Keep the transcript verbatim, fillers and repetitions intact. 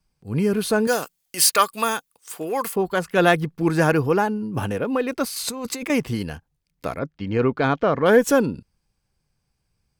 उनीहरूसँग स्टकमा फोर्ड फोकसका लागि पुर्जाहरू होलान् भनेर मैले त सोचेकै थिइनँ, तर तिनीहरूकहाँ त रहेछन्।